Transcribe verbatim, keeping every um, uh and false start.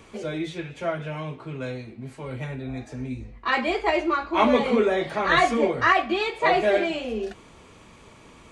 So you should have tried your own Kool-Aid before handing it to me. I did taste my Kool-Aid. I'm a Kool-Aid connoisseur. I did, I did taste okay? it.